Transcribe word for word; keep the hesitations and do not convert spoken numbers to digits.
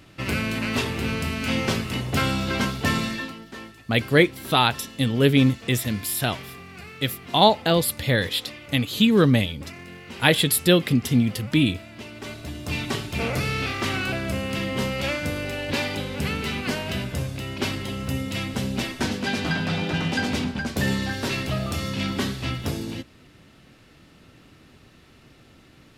My great thought in living is himself. If all else perished and he remained, I should still continue to be.